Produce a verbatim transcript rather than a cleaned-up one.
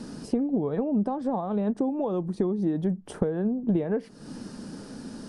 辛苦，因为我们当时好像连周末都不休息，就纯连着。